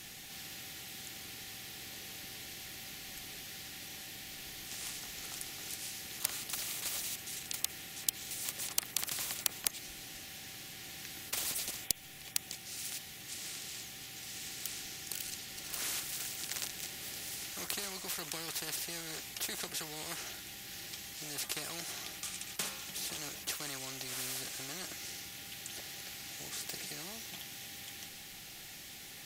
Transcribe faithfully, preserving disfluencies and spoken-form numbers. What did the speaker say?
Okay, we'll go for a boil test here. We've got two cups of water in this kettle, sitting at twenty-one degrees at the minute. We'll stick it on.